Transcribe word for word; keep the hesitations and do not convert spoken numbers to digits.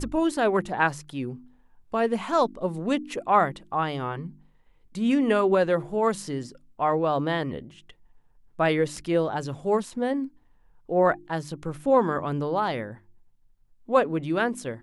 Suppose I were to ask you, by the help of which art, Ion, do you know whether horses are well managed? By your skill as a horseman, or as a performer on the lyre? What would you answer?